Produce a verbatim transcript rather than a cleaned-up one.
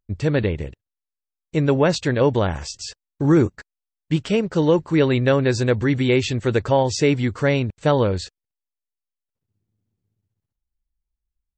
intimidated. In the western oblasts, Ruk became colloquially known as an abbreviation for the Call Save Ukraine, Fellows.